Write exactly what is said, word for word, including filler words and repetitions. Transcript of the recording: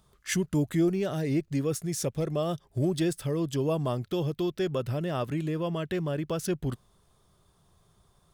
શું ટોક્યોની આ એક દિવસની સફરમાં હું જે સ્થળો જોવા માંગતો હતો તે બધાને આવરી લેવા માટે મારી પાસે પૂરતું